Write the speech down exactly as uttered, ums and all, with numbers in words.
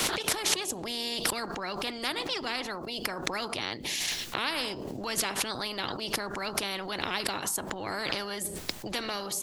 because she's weak or broken. None of you guys are weak or broken. I was definitely not weak or broken when I got support. It was the most